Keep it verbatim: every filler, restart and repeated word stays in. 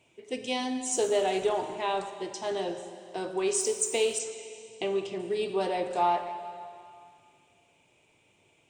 again so that I don't have the ton of, of wasted space, and we can read what I've got.